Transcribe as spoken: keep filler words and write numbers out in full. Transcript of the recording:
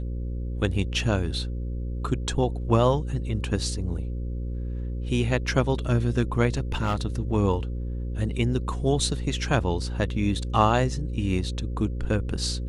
when he chose, could talk well and interestingly. He had travelled over the greater part of the world, and in the course of his travels had used eyes and ears to good purpose,